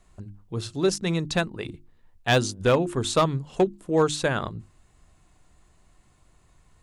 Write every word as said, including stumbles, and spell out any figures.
was listening intently, as though for some hoped-for sound.